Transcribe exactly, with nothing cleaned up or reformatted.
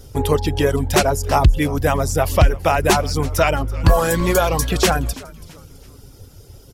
اونطور که گرون تر از قبلی بودم، از زفر بعد ارزون ترم. مهم نی برام که چند